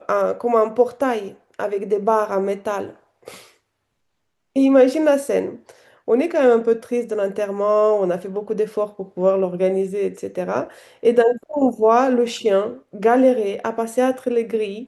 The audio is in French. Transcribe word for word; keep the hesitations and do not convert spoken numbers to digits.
un- comme un portail avec des barres en métal. Et imagine la scène. On est quand même un peu triste de l'enterrement, on a fait beaucoup d'efforts pour pouvoir l'organiser, et cetera. Et d'un coup, on voit le chien galérer à passer entre les grilles